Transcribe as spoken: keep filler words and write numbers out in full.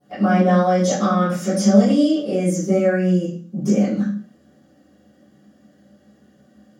My knowledge on fertility is very dim.